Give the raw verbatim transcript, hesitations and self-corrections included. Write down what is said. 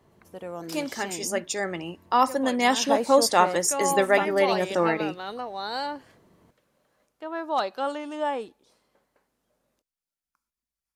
that are on the machine. In countries like Germany, often the National Post Office is the regulating authority. ก็ไม่บ่อยก็เรื่อยๆ